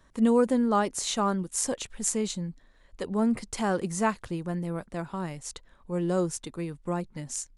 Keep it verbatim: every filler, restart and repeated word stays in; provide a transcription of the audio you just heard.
The northern lights shone with such precision that one could tell exactly when they were at their highest or lowest degree of brightness.